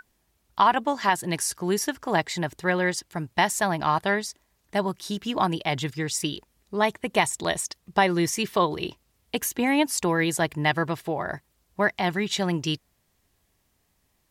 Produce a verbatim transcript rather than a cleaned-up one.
Audible has an exclusive collection of thrillers from best-selling authors that will keep you on the edge of your seat, like The Guest List by Lucy Foley. Experience stories like never before, where every chilling detail